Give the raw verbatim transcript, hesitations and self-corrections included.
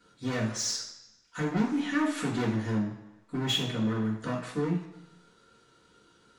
Yes, I really have forgiven him, Grushenka murmured thoughtfully.